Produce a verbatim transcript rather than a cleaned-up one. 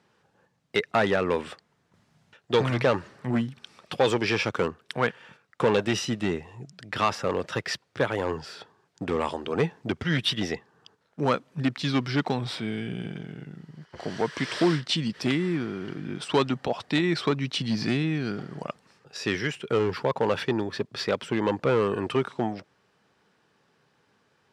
et Aya Love. Donc mmh. Lucas, oui. trois objets chacun, oui. qu'on a décidé, grâce à notre expérience de la randonnée, de plus utiliser. Ouais, des petits objets qu'on se... qu'on voit plus trop l'utilité, euh, soit de porter, soit d'utiliser, euh, voilà. C'est juste un choix qu'on a fait nous, c'est, c'est absolument pas un, un truc qu'on